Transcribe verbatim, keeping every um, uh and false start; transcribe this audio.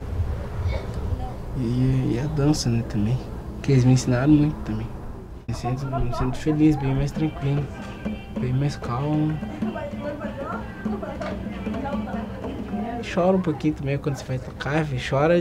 E, e a dança, né, também. Que eles me ensinaram muito também. Me sinto, me sinto feliz, bem mais tranquilo, bem mais calmo. Chora um pouquinho também quando você vai tocar, chora.